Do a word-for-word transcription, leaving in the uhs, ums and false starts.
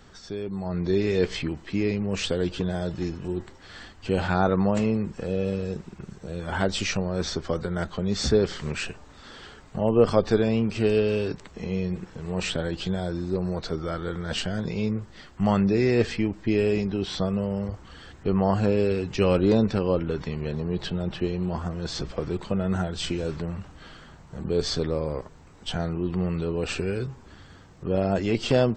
مانده اف یو پی این مشترک نردید بود که هر ماه این هرچی شما استفاده نکنی صفر میشه. ما به خاطر اینکه این مشترکین عزیز و متضرر نشن این مانده اف یو پی این دوستان رو به ماه جاری انتقال دادیم، یعنی میتونن توی این ماه هم استفاده کنن هرچی از اون به اصطلاح چند روز مونده باشه. و یکی هم